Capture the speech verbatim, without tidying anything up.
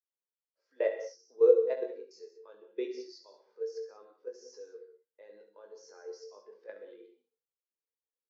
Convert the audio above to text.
Flats were allocated on the basis of first come, first served and on the size of the family.